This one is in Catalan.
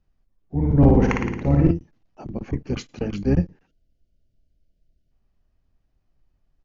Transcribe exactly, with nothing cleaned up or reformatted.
Un nou escriptori amb efectes tres D